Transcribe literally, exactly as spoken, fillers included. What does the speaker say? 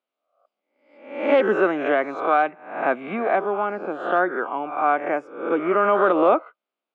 Hey, Brazilian Dragon Squad. Have you ever wanted to start your own podcast, but you don't know where to look?